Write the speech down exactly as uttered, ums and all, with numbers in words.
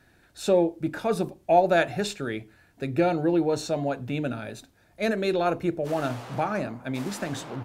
So because of all that history, the gun really was somewhat demonized. And it made a lot of people want to buy them. I mean, these things were